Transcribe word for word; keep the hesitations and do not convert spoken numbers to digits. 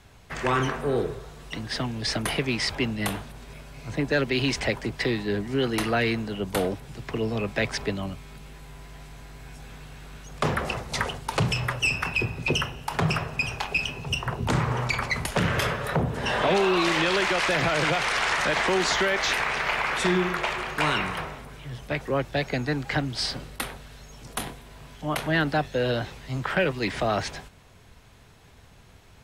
One all. Being Song with some heavy spin then. I think that'll be his tactic too, to really lay into the ball, to put a lot of backspin on it. Oh, he nearly got that over, that full stretch. Two, one. He was back, right back, and then comes, wound up uh, incredibly fast.